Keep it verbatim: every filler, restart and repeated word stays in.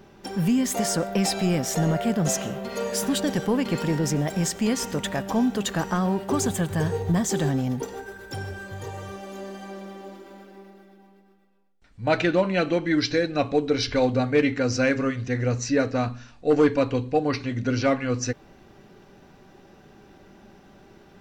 Вие сте со Ес Би Ес на Македонски. Слушнете повеќе прилози на ес би ес точка ком точка ау косацрта Macedonian. Македонија доби уште една поддршка од Америка за евроинтеграцијата, овој пат од помошник државниот секретар